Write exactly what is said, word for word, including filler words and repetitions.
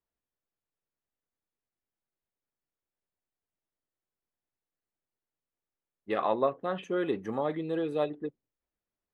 Ya Allah'tan şöyle, cuma günleri özellikle